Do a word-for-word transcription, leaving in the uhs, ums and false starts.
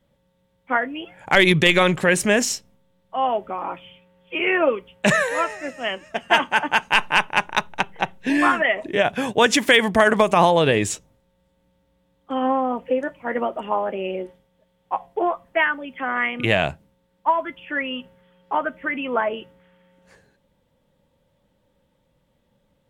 Pardon me? Are you big on Christmas? Oh, gosh. Huge. Love Christmas. Love it. Yeah. What's your favorite part about the holidays? Oh, favorite part about the holidays? Well, family time. Yeah. All the treats, all the pretty lights.